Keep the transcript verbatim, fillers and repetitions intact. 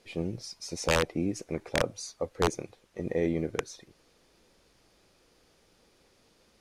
Associations, societies and clubs are present in Air University.